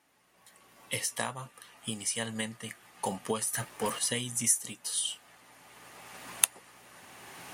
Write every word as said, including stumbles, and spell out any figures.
Estaba inicialmente compuesta por seis distritos.